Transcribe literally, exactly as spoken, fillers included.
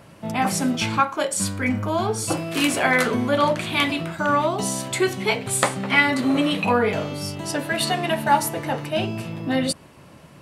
I have some chocolate sprinkles. These are little candy pearls, toothpicks, and mini Oreos. So first I'm gonna frost the cupcake. And I just